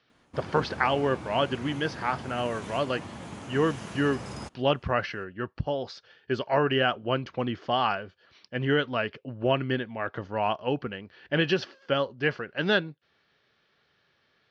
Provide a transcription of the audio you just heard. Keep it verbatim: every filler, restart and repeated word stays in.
the first hour of Raw? Did we miss half an hour of Raw? Like, your your blood pressure, your pulse is already at one twenty-five, and you're at like one minute mark of Raw opening, and it just felt different. And then